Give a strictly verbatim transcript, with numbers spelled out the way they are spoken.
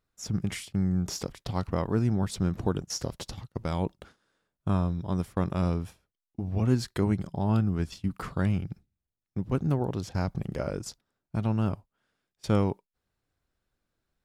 some interesting stuff to talk about, really more some important stuff to talk about um, on the front of what is going on with Ukraine. What in the world is happening, guys? I don't know. So